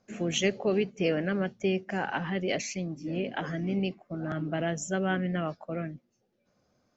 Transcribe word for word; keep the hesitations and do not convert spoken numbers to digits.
bifuje ko bitewe n'amateka ahari ashingiye ahanini ku ntambara z'abami n'abakoloni